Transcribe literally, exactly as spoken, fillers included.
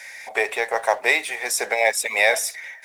Aqui é que eu acabei de receber um S M S